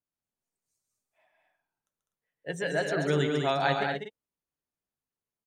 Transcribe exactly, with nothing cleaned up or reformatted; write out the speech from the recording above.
That's a, that's a really tough. I think.